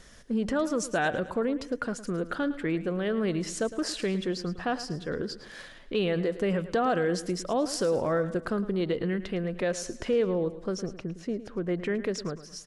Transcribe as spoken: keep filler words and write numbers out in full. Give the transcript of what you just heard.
He tells us that, according to the custom of the country, the landladies sup with strangers and passengers, and if they have daughters, these also are of the company to entertain the guests at table with pleasant conceits, where they drink as much as